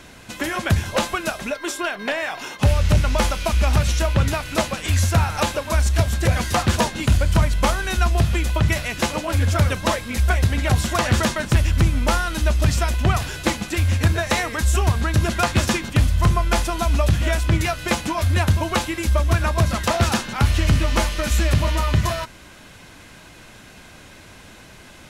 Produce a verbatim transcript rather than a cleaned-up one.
Feel me? Open up, let me slam now. Hard than the motherfucker, hush, show enough. Lower east side of the west coast, take a fuck funky. But twice burning, I won't be forgetting the one you tried to break me, fake me, I'm sweating. Represent me, mine, in the place I dwell. Deep, deep in the air, it's on. Ring the bell, you see views from my mental, I'm low. Gas me up, big dog now, but wicked even when I was a bug. I came to represent where I'm from.